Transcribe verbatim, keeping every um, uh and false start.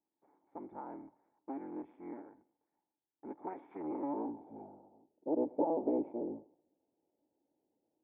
sometime later this year. And the question is, what is salvation?